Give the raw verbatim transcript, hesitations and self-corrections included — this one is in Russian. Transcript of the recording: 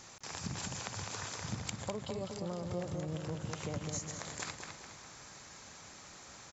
Руки вверх, но я не буду.